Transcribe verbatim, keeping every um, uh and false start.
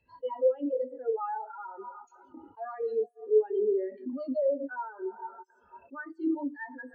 And I've been wanting to get this for a while. Um, I already used one in here. I believe there's um, one, two, four,